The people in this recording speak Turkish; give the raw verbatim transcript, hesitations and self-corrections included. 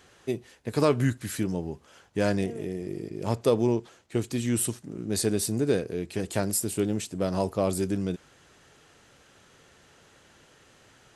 Ne kadar büyük bir firma bu. Yani Evet. e, hatta bunu Köfteci Yusuf meselesinde de e, ke- kendisi de söylemişti. Ben halka arz edilmedi